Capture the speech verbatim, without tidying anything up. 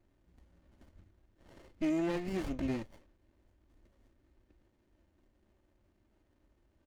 И я вижу, блядь.